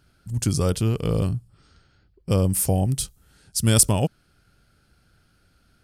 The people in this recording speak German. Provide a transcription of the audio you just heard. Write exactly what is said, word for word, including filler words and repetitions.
gute Seite äh, äh, formt. Ist mir erstmal auch